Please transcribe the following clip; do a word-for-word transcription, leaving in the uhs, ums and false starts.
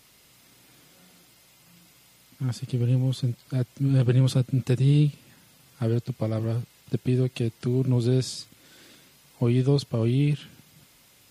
Así que venimos, en, a, venimos ante ti a ver tu palabra. Te pido que tú nos des oídos para oír,